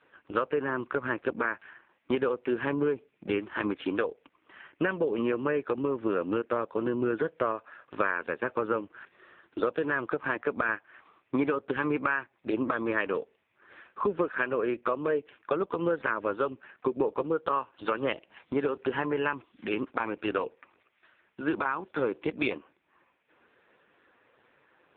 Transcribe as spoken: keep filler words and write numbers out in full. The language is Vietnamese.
gió Tây Nam cấp hai, cấp ba, nhiệt độ từ hai mươi đến hai mươi chín độ. Nam Bộ nhiều mây, có mưa vừa, mưa to, có nơi mưa rất to và rải rác có dông. Gió Tây Nam cấp hai, cấp ba, nhiệt độ từ hai mươi ba đến ba mươi hai độ. Khu vực Hà Nội có mây, có lúc có mưa rào và dông, cục bộ có mưa to, gió nhẹ, nhiệt độ từ hai mươi lăm đến ba mươi tư độ. Dự báo thời tiết biển.